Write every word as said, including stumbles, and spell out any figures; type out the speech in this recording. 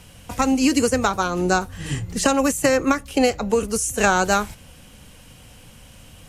Io dico sembra Panda. C'hanno queste macchine a bordo strada.